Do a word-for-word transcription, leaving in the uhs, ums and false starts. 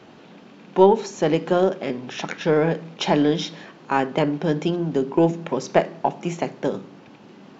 both cyclical and structural challenges are dampening the growth prospects of this sector